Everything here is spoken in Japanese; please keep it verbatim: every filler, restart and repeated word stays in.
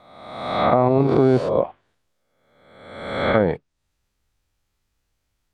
あ、本当ですか。はい。